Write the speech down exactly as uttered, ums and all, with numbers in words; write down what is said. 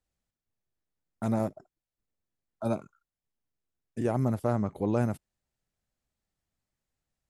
انا انا يا عم انا فاهمك والله، انا